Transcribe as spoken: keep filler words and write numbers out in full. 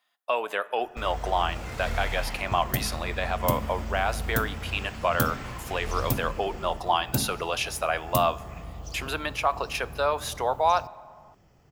Oh, their oat milk line that I guess came out recently. They have a, a raspberry peanut butter flavor of their oat milk line that's so delicious that I love. In terms of mint chocolate chip though, store-bought,